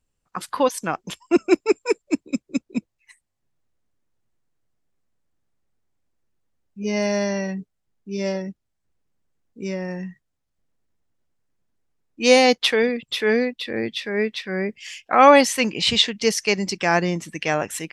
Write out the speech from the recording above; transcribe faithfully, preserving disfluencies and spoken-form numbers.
Of course not. Yeah, yeah, yeah. Yeah, true, true, true, true, true. I always think she should just get into Guardians of the Galaxy